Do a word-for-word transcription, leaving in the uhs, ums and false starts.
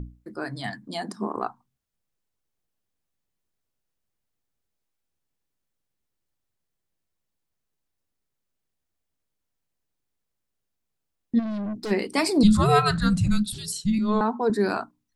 这个年年头了。嗯，对，但是你说它的整体的剧情啊，或者